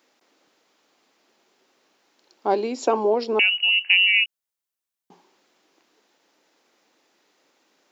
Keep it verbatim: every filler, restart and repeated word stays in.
алиса можно